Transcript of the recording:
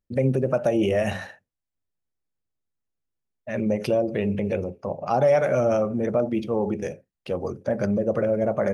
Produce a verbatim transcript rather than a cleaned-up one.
Painting तुझे पता ही है। नेक्स्ट लेवल पेंटिंग कर सकता हूँ। अरे यार, अ, मेरे पास बीच में वो भी थे, क्या बोलते हैं, गंदे कपड़े वगैरह पड़े